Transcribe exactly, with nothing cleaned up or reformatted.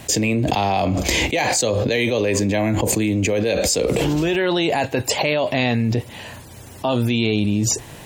listening. Um, yeah, so there you go, ladies and gentlemen. Hopefully you enjoyed the episode. Literally at the tail end of the eighties.